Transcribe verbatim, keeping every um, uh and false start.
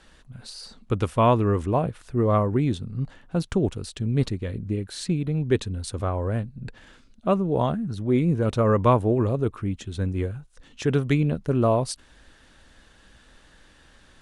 But the Father of life, through our reason, has taught us to mitigate the exceeding bitterness of our end. Otherwise, we that are above all other creatures in the earth should have been at the last